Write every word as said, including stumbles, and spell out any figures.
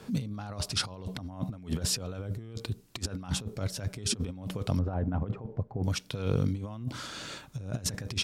Én már azt is hallottam, ha nem úgy veszi a levegőt, hogy tized másodperccel később én ott voltam az ágynál, hogy hopp, akkor most uh, mi van. Uh, ezeket is